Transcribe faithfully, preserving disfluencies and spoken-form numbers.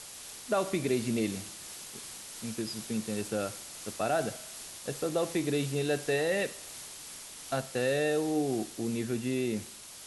dar upgrade nele. Não sei se tu entende essa, essa parada. É só dar upgrade nele até, até o, o nível de,